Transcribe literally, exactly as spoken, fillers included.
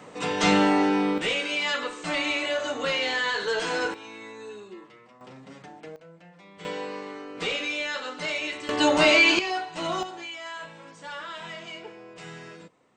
Maybe I'm afraid of the way I love you. Maybe I'm amazed at the way